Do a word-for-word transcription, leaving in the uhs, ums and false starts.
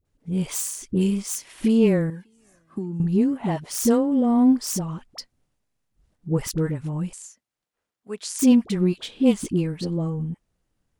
This is Fear, whom you have so long sought," whispered a voice, which seemed to reach his ears alone.